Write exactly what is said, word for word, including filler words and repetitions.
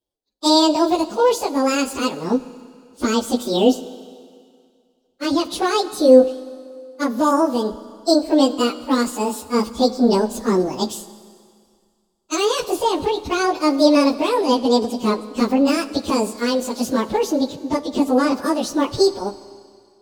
And over the course of the last, I don't know, five, six years, I have tried to evolve and increment that process of taking notes on Linux. And I have to say I'm pretty proud of the amount of ground that I've been able to co- cover, not because I'm such a smart person, but because a lot of other smart people